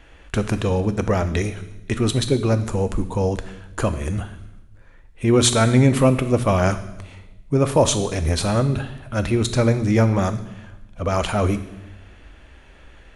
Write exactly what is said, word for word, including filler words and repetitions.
at the door with the brandy, it was Mister Glenthorpe who called, "Come in." He was standing in front of the fire, with a fossil in his hand, and he was telling the young man about how he